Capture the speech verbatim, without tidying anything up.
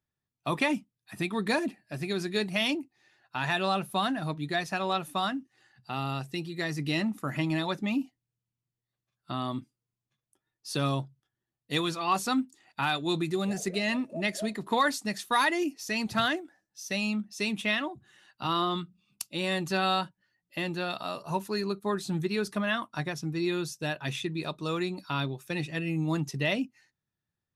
Okay. I think we're good. I think it was a good hang. I had a lot of fun. I hope you guys had a lot of fun. Uh, thank you guys again for hanging out with me. Um, so it was awesome. Uh, we'll be doing this again next week, of course, next Friday, same time, same, same channel. Um, and, uh, and, uh, uh, hopefully look forward to some videos coming out. I got some videos that I should be uploading. I will finish editing one today.